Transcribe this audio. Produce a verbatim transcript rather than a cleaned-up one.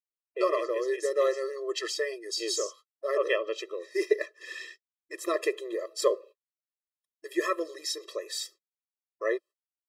No, no, no. It's, it's, no, it's, no what you're saying is, is so. Okay, I'll let you go. Yeah, it's not kicking you out. So, if you have a lease in place, right,